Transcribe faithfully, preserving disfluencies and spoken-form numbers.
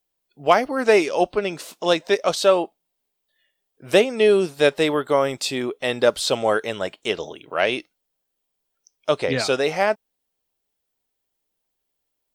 why were they opening, like, they, oh, so they knew that they were going to end up somewhere in, like, Italy, right? Okay, yeah. So they had